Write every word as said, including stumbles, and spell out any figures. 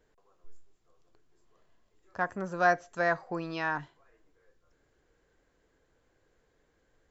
как называется твоя хуйня